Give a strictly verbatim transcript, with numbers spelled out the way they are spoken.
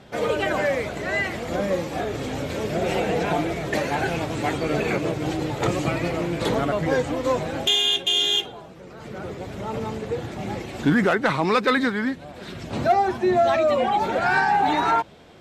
দিদি গাড়িতে হামলা চালিয়েছে দিদি।